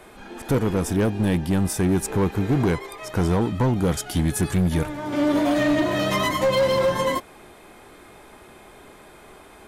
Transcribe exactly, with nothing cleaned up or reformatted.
«Второразрядный агент советского ка гэ бэ», сказал болгарский вице-премьер.